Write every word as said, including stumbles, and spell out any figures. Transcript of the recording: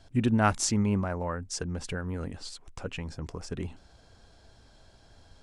"You did not see me, my lord," said Mister Emilius, with touching simplicity.